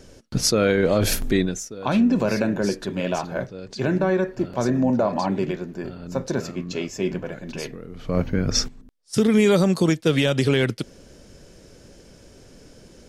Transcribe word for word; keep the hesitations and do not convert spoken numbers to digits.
ஐந்து வருடங்களுக்கு மேலாக இரண்டாயிரத்தி பதிமூன்றாம் ஆண்டிலிருந்து சத்திர சிகிச்சை செய்து வருகின்றேன். சிறுநீரகம் குறித்த வியாதிகளை எடுத்து